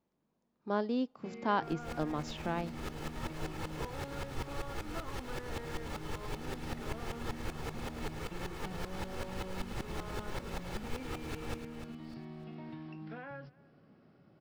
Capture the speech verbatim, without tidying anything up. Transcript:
Maili Kofta is a must try